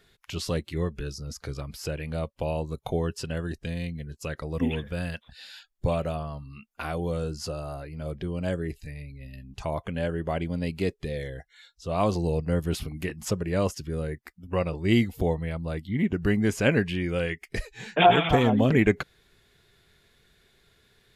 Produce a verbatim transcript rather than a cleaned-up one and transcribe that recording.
just like your business, because I'm setting up all the courts and everything, and it's like a little yeah. event. But um, I was, uh, you know, doing everything and talking to everybody when they get there. So I was a little nervous when getting somebody else to be like, run a league for me. I'm like, you need to bring this energy. Like, they're paying money to